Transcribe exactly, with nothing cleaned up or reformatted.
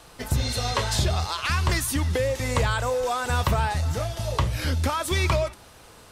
I miss you, baby. I don't wanna fight. Cause we go